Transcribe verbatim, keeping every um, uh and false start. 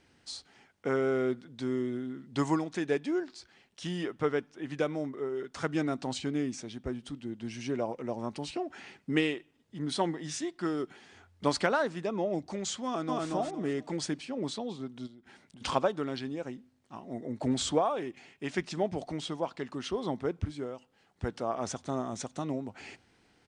euh, de, de volonté d'adultes qui peuvent être évidemment euh, très bien intentionnés. Il ne s'agit pas du tout de, de juger leur, leurs intentions. Mais il me semble ici que dans ce cas-là, évidemment, on conçoit un enfant, un enfant mais conception au sens de, de, du travail de l'ingénierie. Hein, on, on conçoit, et effectivement, pour concevoir quelque chose, on peut être plusieurs. On peut être un certain, un certain nombre.